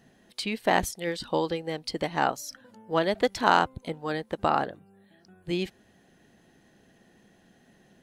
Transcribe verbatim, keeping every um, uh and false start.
two fasteners holding them to the house, one at the top and one at the bottom. Leave